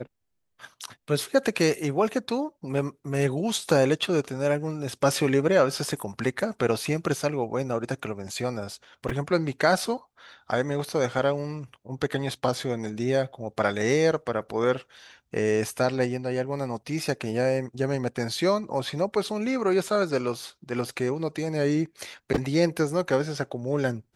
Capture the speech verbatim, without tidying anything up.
Pues fíjate que igual que tú, me, me gusta el hecho de tener algún espacio libre, a veces se complica, pero siempre es algo bueno ahorita que lo mencionas. Por ejemplo, en mi caso, a mí me gusta dejar a un, un pequeño espacio en el día como para leer, para poder eh, estar leyendo ahí alguna noticia que ya llame mi atención, o si no, pues un libro, ya sabes, de los, de los que uno tiene ahí pendientes, ¿no? Que a veces se acumulan.